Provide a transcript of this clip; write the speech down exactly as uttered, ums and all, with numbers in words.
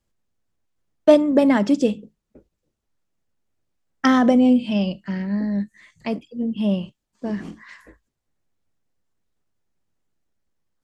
Bên bên nào chứ chị? À bên ngân hàng à, i tê ngân hàng. Vâng.